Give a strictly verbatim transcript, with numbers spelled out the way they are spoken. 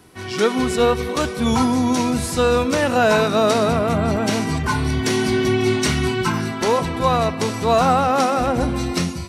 Je vous offre tous mes rêves, pour toi, pour toi.